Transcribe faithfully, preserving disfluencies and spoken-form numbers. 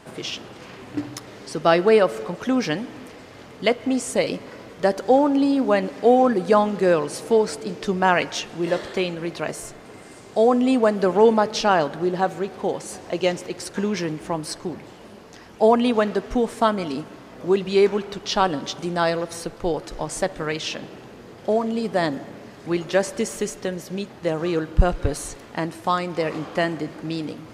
efficient. So by way of conclusion, let me say that only when all young girls forced into marriage will obtain redress, only when the Roma child will have recourse against exclusion from school, only when the poor family will be able to challenge denial of support or separation, only then will justice systems meet their real purpose and find their intended meaning.